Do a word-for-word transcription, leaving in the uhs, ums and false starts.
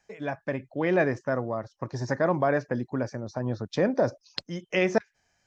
la precuela de Star Wars, porque se sacaron varias películas en los años ochenta y esas